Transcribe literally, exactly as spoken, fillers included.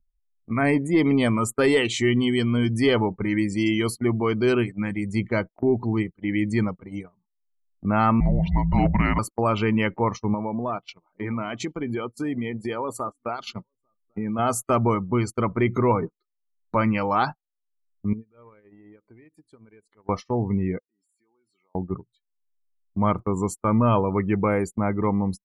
Найди мне настоящую невинную деву, привези ее с любой дыры, наряди как куклу и приведи на прием. Нам нужно доброе расположение Коршунова-младшего, иначе придется иметь дело со старшим, и нас с тобой быстро прикроют. Поняла?» Не давая ей ответить, он резко вошел в нее и силой сжал грудь. Марта застонала, выгибаясь на огромном